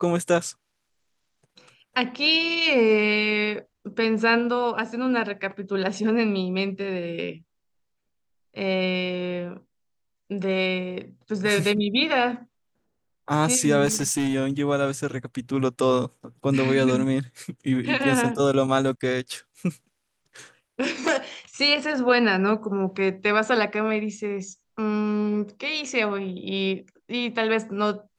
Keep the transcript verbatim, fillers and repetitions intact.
¿Cómo estás? Aquí eh, pensando, haciendo una recapitulación en mi mente de, eh, de, pues de, de mi vida. Ah, Sí, sí, a veces sí, yo, yo igual a veces recapitulo todo cuando voy a dormir y, y pienso en todo lo malo que he hecho. sí, esa es buena, ¿no? Como que te vas a la cama y dices, "Mm, ¿qué hice hoy?" Y, y tal vez no